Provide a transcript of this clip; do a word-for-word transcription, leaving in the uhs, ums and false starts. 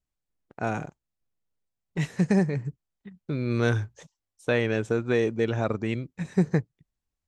Ah. No. Zaina, esa es de, del jardín.